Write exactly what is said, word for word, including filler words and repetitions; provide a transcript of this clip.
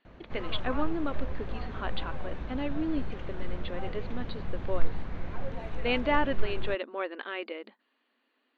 Finished. I warmed them up with cookies and hot chocolate, and I really think the men enjoyed it as much as the boys. They undoubtedly enjoyed it more than I did.